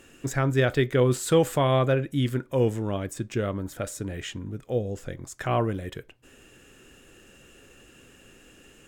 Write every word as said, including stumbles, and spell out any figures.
Hanseatic goes so far that it even overrides the Germans' fascination with all things car-related.